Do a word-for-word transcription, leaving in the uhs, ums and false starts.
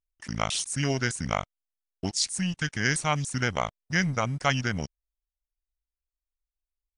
が必要ですが、落ち着いて計算すれば、現段階でも